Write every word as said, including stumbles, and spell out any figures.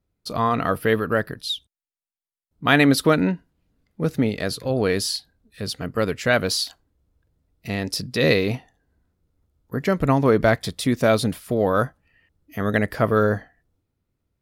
on our favorite records. My name is Quentin. With me, as always, is my brother Travis. And today, we're jumping all the way back to two thousand four, and we're going to cover